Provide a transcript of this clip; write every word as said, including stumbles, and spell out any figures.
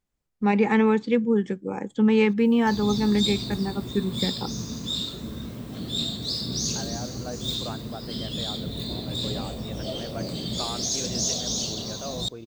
हमारी एनिवर्सरी भूल चुके हो आज, तुम्हें ये भी नहीं याद होगा कि हमने डेट करना कब शुरू किया था। अरे यार मतलब इतनी पुरानी बातें कैसे याद रखूंगा, मेरे को याद नहीं है सच में, बट काम की वजह से मैं भूल गया था और कोई